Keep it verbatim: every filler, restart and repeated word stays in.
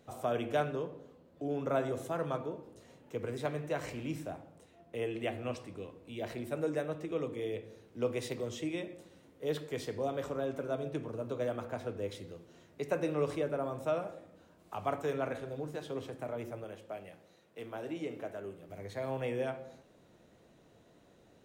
fabricando un radiofármaco que precisamente agiliza el diagnóstico, y agilizando el diagnóstico lo que, lo que se consigue es que se pueda mejorar el tratamiento y por tanto que haya más casos de éxito. Esta tecnología tan avanzada, aparte de la región de Murcia, solo se está realizando en España, en Madrid y en Cataluña, para que se hagan una idea